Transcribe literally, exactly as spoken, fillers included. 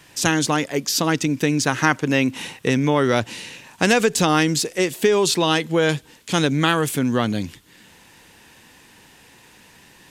Sounds like exciting things are happening in Moira. And other times it feels like we're kind of marathon running.